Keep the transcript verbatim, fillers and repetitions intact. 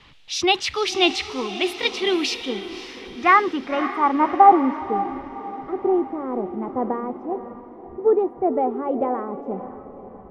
Šnečku, šnečku, vystrč růžky, dám ti krejcár na tvarůžky. A krejcárek na tabáček, bude z tebe hajdaláček.